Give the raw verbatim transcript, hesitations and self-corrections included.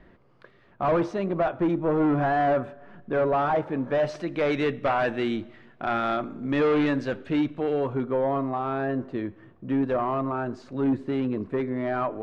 I always think about people who have their life investigated by the uh, millions of people who go online to do their online sleuthing and figuring out